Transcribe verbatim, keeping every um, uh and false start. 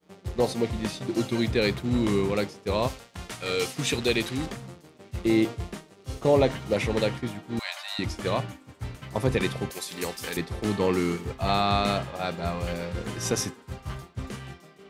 non, c'est moi qui décide, autoritaire et tout, euh, voilà, et cetera. Euh, fou sur d'elle et tout. Et quand la, la chambre d'actrice, du coup, elle dit, et cetera. En fait, elle est trop conciliante. Elle est trop dans le ah, ah bah ouais, ça c'est.